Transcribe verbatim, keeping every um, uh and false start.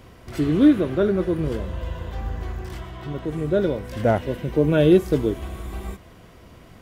Перед выездом дали накладную вам? Накладную дали вам? Да. У вас накладная есть с собой?